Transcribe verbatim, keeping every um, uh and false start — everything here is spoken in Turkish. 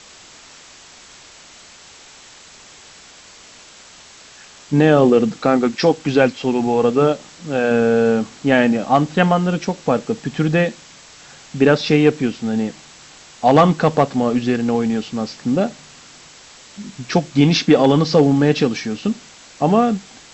Ne alırdı kanka? Çok güzel soru bu arada. Ee, yani antrenmanları çok farklı. Pütür'de biraz şey yapıyorsun hani alan kapatma üzerine oynuyorsun aslında. Çok geniş bir alanı savunmaya çalışıyorsun. Ama